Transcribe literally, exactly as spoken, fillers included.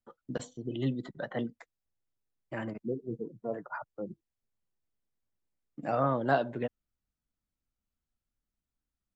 بس بالليل بتبقى تلج. يعني بالليل بتبقى تلج حرفيا. اه لا بجد.